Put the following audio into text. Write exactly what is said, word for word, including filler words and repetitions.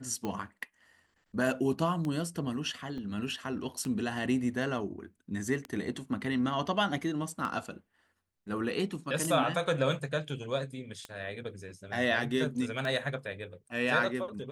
صباعك بقى. وطعمه يا اسطى ملوش حل، ملوش حل، اقسم بالله. هريدي ده لو نزلت لقيته في مكان ما، هو طبعا اكيد المصنع قفل، لو لقيته في مكان يسطا ما اعتقد لو انت اكلته دلوقتي مش هيعجبك زي زمان، يعني انت هيعجبني زمان اي حاجه بتعجبك زي الاطفال هيعجبني.